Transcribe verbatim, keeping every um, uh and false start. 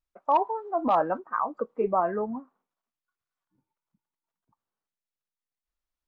tốt á, nó bền lắm, thảo cực kỳ bền luôn á.